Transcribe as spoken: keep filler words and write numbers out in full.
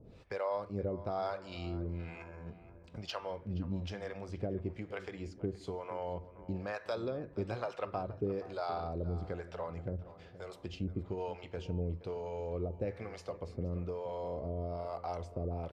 però in realtà i... Diciamo, i generi musicali che più preferisco sono il metal e dall'altra parte la, la musica elettronica. Nello specifico mi piace molto la techno, mi sto appassionando a hardstyle